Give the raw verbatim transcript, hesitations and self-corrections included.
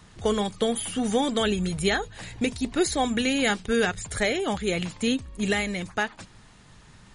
qu'on entend souvent dans les médias, mais qui peut sembler un peu abstrait. En réalité, il a un impact